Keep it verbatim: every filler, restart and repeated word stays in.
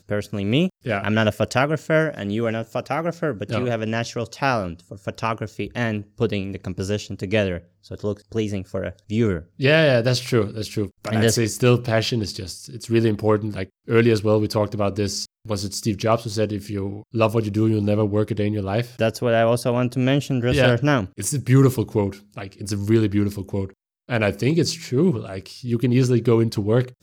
personally me. Yeah. I'm not a photographer and you are not a photographer, but no. you have a natural talent for photography and putting the composition together so it looks pleasing for a viewer. Yeah, yeah, that's true. That's true. But and I'd say still passion is just, it's really important. Like earlier as well, we talked about this. Was it Steve Jobs who said, if you love what you do, you'll never work a day in your life? That's what I also want to mention just yeah. right now. It's a beautiful quote. Like, it's a really beautiful quote. And I think it's true. Like, you can easily go into work